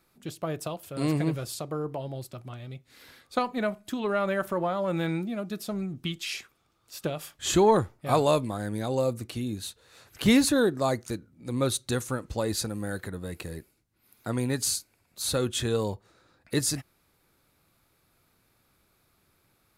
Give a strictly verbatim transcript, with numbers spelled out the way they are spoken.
just by itself. Uh, mm-hmm. It's kind of a suburb almost of Miami. So, you know, tool around there for a while and then, you know, did some beach stuff. Sure. Yeah. I love Miami. I love the Keys. The Keys are like the, the most different place in America to vacate. I mean, it's so chill. It's a